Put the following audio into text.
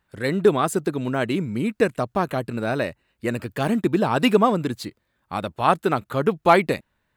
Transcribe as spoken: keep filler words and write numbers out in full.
ரெண்டு மாசத்துக்கு முன்னாடி மீட்டர் தப்பா காட்டுனதால எனக்கு கரண்ட் பில் அதிகமா வந்துருச்சு, அத பார்த்து நான் கடுப்பாயிட்டேன்.